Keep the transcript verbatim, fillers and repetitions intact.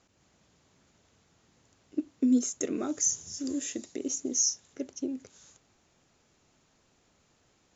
мистер макс слушает песни с картинкой